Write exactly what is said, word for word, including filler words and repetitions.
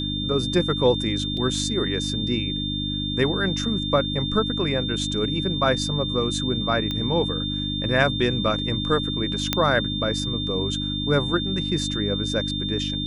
Those difficulties were serious indeed. They were in truth but imperfectly understood even by some of those who invited him over, and have been but imperfectly described by some of those who have written the history of his expedition.